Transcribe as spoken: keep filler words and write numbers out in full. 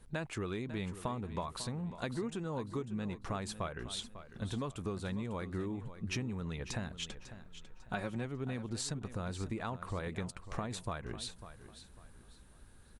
Naturally, being fond of boxing, I grew to know a good many prize fighters, and to most of those I knew I grew genuinely attached. I have never been able to sympathize with the outcry against prize fighters.